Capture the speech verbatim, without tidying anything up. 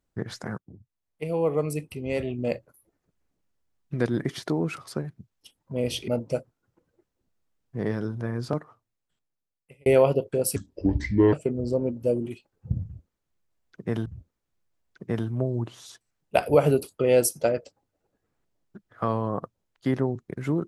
ماشي تمام. ايه هو الرمز الكيميائي للماء؟ ده ال إتش تو أو شخصيا. ماشي، مادة. هي الذرة. إيه هي وحدة قياس كتلة. في النظام الدولي؟ ال- المول. لا، وحدة القياس بتاعتها. اه، كيلو جول.